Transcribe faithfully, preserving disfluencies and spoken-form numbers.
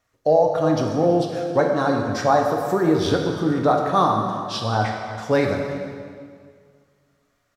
all kinds of roles. Right now you can try it for free at ZipRecruiter dot com slash Klavan.